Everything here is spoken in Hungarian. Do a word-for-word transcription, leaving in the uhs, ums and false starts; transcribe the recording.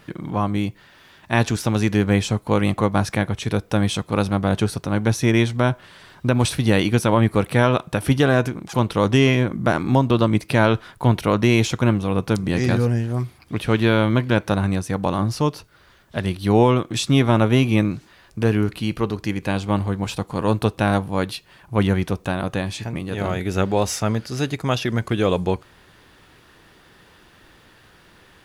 valami elcsúsztam az időbe, és akkor ilyen kolbászkákat sütöttem, és akkor az már belecsúsztott a megbeszélésbe. De most figyelj, igazából amikor kell, te figyeled, kontroll D, mondod, amit kell, kontroll D, és akkor nem zavarod a többieket. Így van, így van. Úgyhogy meg lehet találni azért a balanszot elég jól, és nyilván a végén derül ki produktivitásban, hogy most akkor rontottál, vagy, vagy javítottál a teljesítményeden. Ja, igazából az számít. Az egyik, a másik meg, hogy alapból